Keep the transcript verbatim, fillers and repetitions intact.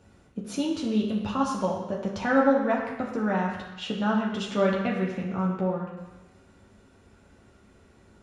It seemed to me impossible that the terrible wreck of the raft should not have destroyed everything on board.